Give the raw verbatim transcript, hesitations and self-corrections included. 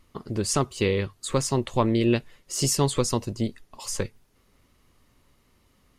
de Saint-Pierre, soixante-trois mille six cent soixante-dix Orçay